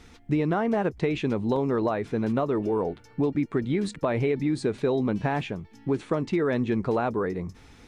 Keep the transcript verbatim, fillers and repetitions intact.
The anime adaptation of Loner Life in Another World will be produced by Hayabusa Film and Passion, with Frontier Engine collaborating.